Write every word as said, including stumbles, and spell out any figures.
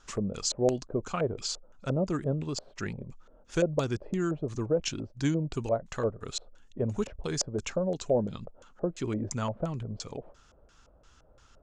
From this rolled Cocytus, another endless stream, fed by the tears of the wretches doomed to black Tartarus, in which place of eternal torment Hercules now found himself.